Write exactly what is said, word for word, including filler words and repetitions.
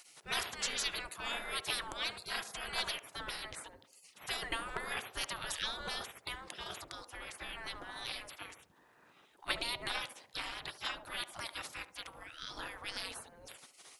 Messengers of inquiry came one after another from Hansen, so numerous that it was almost impossible to return them all answers. We need not add how greatly affected were all our relations.